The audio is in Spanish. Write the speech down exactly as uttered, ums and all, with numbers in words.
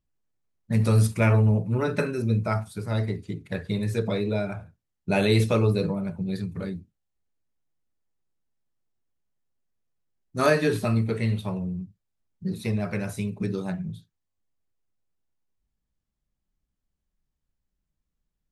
Entonces, claro, uno, uno entra en desventaja. Usted sabe que, que- que aquí en este país la, la ley es para los de ruana, como dicen por ahí. No, ellos están muy pequeños aún. Ellos tienen apenas cinco y dos años.